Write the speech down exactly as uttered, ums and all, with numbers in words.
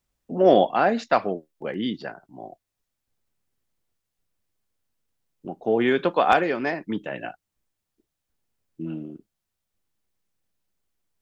もう愛した方がいいじゃん、もう。もうこういうとこあるよね、みたいな。うん。